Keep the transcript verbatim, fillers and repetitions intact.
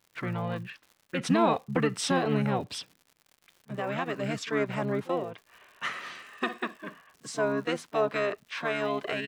True knowledge. It's not, but it certainly helps. And there we have it, the history of Henry Ford. So this boggart trailed a